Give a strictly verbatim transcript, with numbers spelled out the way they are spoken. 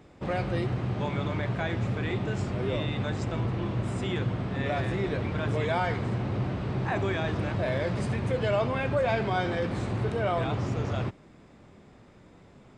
Preta aí. Bom, meu nome é Caio de Freitas aí, e nós estamos no C I A. É, Brasília? Em Brasília. Goiás? É, Goiás, né? É, Distrito Federal não é Goiás mais, né? É Distrito Federal. Graças né? a Deus.